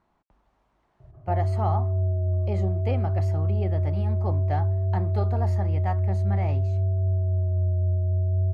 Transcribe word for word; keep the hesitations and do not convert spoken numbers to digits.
Per açò, és un tema que s'hauria de tenir en compte en tota la serietat que es mereix.